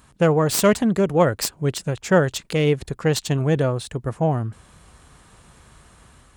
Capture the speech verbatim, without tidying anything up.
There were certain good works which the Church gave to Christian widows to perform.